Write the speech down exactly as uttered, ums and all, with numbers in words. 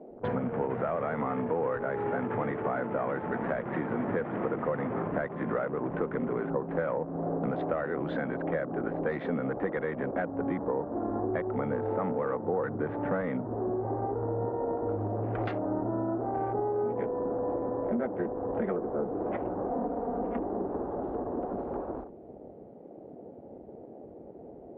Pulls out, I'm on board. I spend twenty-five dollars for taxis and tips, but according to the taxi driver who took him to his hotel, and the starter who sent his cab to the station, and the ticket agent at the depot, Ekman is somewhere aboard this train. Conductor, take a look at those.